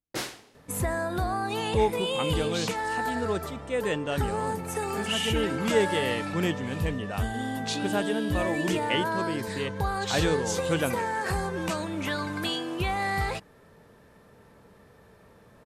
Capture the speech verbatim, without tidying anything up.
또 그 광경을 사진으로 찍게 된다면 그 사진을 우리에게 보내주면 됩니다. 그 사진은 바로 우리 데이터베이스에 자료로 저장됩니다.